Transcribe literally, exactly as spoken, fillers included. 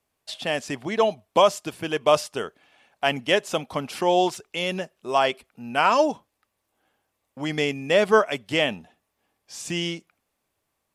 chance. If we don't bust the filibuster and get some controls in like now, we may never again see